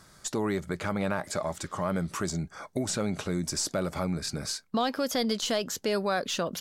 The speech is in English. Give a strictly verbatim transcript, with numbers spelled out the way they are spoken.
Story of becoming an actor after crime and prison also includes a spell of homelessness. Michael attended Shakespeare workshops